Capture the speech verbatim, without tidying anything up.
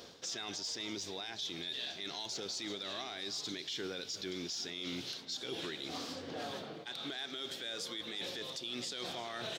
sounds the same as the last unit, and also see with our eyes to make sure that it's doing the same scope reading. At, at MoogFest, we've made fifteen so far.